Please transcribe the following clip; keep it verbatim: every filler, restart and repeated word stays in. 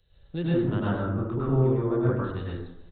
Listen, madame, who call your reverences.